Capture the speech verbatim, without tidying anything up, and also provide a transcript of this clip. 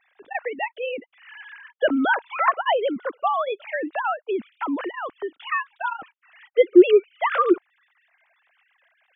every decade. The must-have item for fall, it turns out, is someone else's cast-off. This means sound